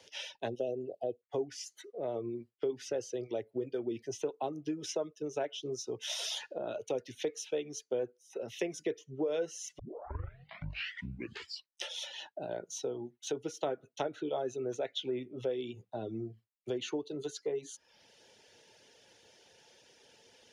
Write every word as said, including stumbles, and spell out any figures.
And then uh, post um, processing, like window where you can still undo some transactions or uh, try to fix things, but uh, things get worse. Uh, so, so this type time horizon is actually very, um, very short in this case.